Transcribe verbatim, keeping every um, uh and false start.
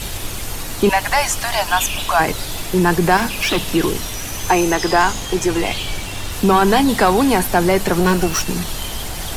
Иногда история нас пугает, иногда шокирует, а иногда удивляет. Но она никого не оставляет равнодушным.